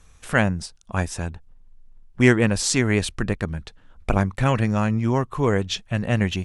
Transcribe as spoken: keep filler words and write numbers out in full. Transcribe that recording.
"Friends," I said, "we are in a serious predicament, but I'm counting on your courage and energy